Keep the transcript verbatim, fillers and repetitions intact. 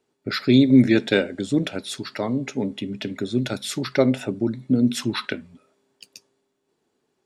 Beschrieben wird der Gesundheitszustand und die mit dem Gesundheitszustand verbundenen Zustände.